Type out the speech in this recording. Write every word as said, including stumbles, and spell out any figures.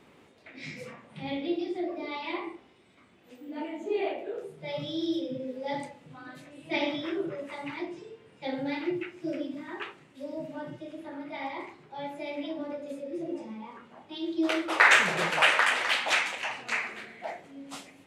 Henry जी समझाया सही सही समझ संबंध सुविधा वो बहुत अच्छे से समझ आया और सर ने बहुत अच्छे से भी समझाया। Thank you.